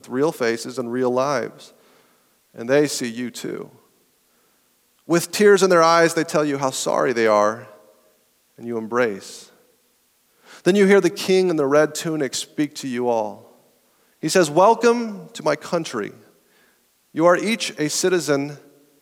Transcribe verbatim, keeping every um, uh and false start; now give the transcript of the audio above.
with real faces and real lives. And they see you too. With tears in their eyes, they tell you how sorry they are, and you embrace. Then you hear the king in the red tunic speak to you all. He says, "Welcome to my country. You are each a citizen